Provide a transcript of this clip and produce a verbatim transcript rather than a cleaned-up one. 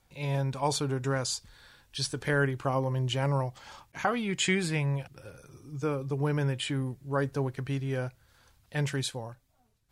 and also to address just the parity problem in general. How are you choosing uh, the the women that you write the Wikipedia entries for?